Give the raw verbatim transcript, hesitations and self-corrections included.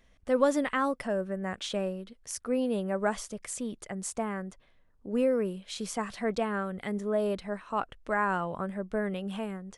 There was an alcove in that shade, screening a rustic seat and stand. Weary, she sat her down and laid her hot brow on her burning hand.